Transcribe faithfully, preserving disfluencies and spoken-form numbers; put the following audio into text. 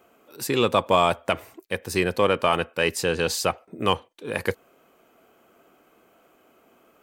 sillä tapaa, että, että siinä todetaan, että itse asiassa, no ehkä